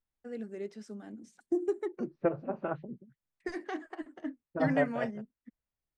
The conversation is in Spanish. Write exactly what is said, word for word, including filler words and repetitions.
de los derechos humanos. Un emoji.